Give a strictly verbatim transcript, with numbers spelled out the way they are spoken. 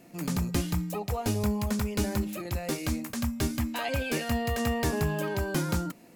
Pourquoi non, mi nan fè la ye? Aïe yo.